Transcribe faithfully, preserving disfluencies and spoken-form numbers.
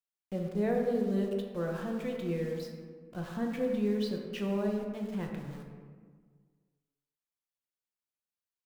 And there they lived for a hundred years, a hundred years of joy and happiness.